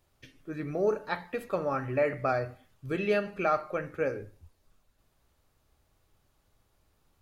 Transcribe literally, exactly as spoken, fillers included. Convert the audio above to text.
to the more active command led by William Clark Quantrill.